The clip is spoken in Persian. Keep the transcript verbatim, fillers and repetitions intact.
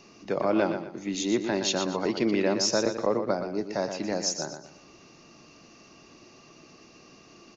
دعالم ویژه پنجشنبه هایی که میرم سر کار و بقیه تعطیل هستن.